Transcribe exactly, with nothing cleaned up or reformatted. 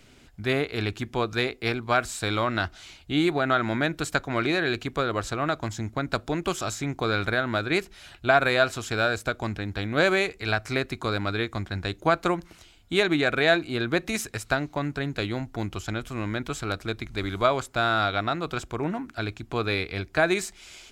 del equipo de el Barcelona. Y bueno, al momento está como líder el equipo del Barcelona con cincuenta puntos a cinco del Real Madrid. La Real Sociedad está con treinta y nueve, el Atlético de Madrid con treinta y cuatro y el Villarreal y el Betis están con treinta y un puntos. En estos momentos el Athletic de Bilbao está ganando tres por uno al equipo del Cádiz